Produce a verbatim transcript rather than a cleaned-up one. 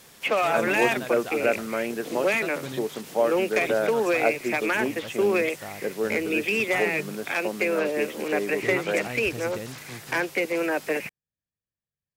a hablar, porque, bueno, nunca estuve, jamás estuve en mi vida ante una presencia así, ¿no? Antes de una persona